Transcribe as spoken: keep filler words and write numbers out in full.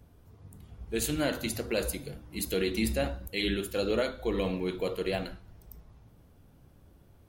Es una artista plástica, historietista e ilustradora colombo-ecuatoriana.